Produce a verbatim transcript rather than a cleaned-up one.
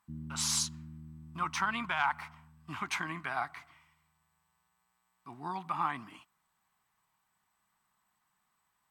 No turning back, no turning back. The world behind me.